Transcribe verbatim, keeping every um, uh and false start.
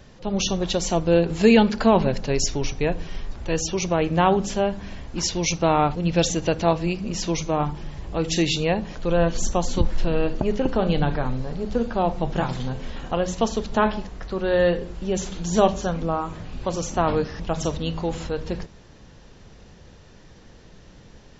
To muszą być osoby wyjątkowe w tej służbie. To jest służba i nauce, i służba uniwersytetowi, i służba ojczyźnie, które w sposób nie tylko nienaganny, nie tylko poprawny, ale w sposób taki, który jest wzorcem dla pozostałych pracowników, tych,